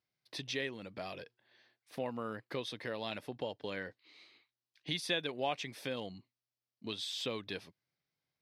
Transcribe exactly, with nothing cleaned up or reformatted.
to Jalen about it, former Coastal Carolina football player. He said that watching film was so difficult.